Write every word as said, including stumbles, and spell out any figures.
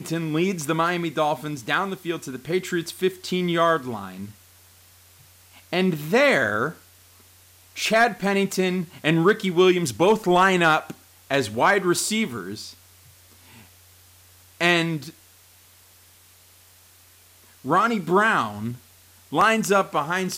leads the Miami Dolphins down the field to the Patriots' fifteen-yard line. And there, Chad Pennington and Ricky Williams both line up as wide receivers. And Ronnie Brown lines up behind